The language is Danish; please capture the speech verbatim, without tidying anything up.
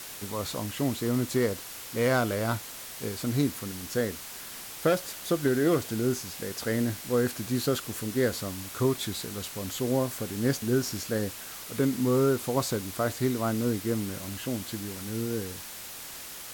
vores organisationsevne til at lære og lære øh, sådan helt fundamentalt. Først så blev det øverste ledelseslag træne, hvorefter de så skulle fungere som coaches eller sponsorer for det næste ledelseslag, og den måde fortsatte vi faktisk hele vejen ned igennem organisationen, til vi var nede